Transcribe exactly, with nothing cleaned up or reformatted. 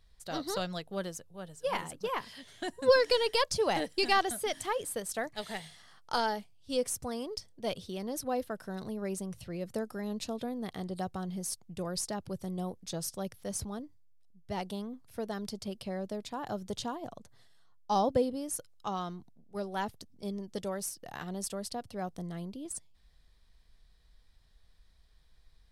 stuff. Mm-hmm. So I'm like, what is it? What is it? Yeah, is it? yeah. We're going to get to it. You got to sit tight, sister. Okay. Uh, he explained that he and his wife are currently raising three of their grandchildren that ended up on his doorstep with a note just like this one, begging for them to take care of their child of the child. All babies um were left in the doors on his doorstep throughout the nineties.